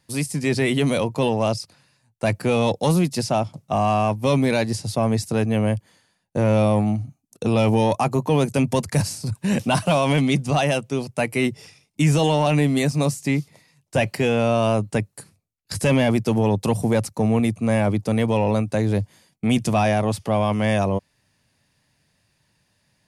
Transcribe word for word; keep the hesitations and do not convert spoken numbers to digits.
zistíte, že ideme okolo vás, tak uh, ozvite sa a veľmi radi sa s vami stretneme, um, lebo akokoľvek ten podcast nahrávame my dvaja tu v takej izolovanej miestnosti, tak, uh, tak chceme, aby to bolo trochu viac komunitné, aby to nebolo len tak, že my dvaja rozprávame, ale